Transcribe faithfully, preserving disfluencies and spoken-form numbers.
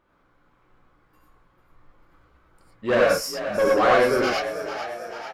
Yes, but why is there...